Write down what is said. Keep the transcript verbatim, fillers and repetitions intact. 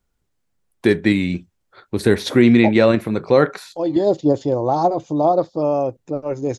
Did the was there screaming and yelling from the clerks? Oh yes, yes, yeah. A lot of a lot of uh, clerks. They